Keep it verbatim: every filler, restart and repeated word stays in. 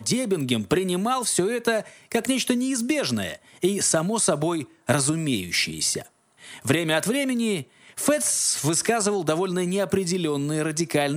Дебингем принимал все это как нечто неизбежное и, само собой, разумеющееся. Время от времени Фетц высказывал довольно неопределенные радикальные